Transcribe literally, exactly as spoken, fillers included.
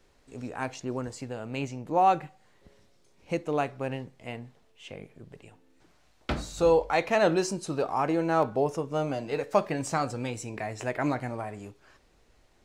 If you actually want to see the amazing vlog, hit the like button and share your video. So I kind of listened to the audio now, both of them, and it fucking sounds amazing, guys. Like, I'm not gonna lie to you.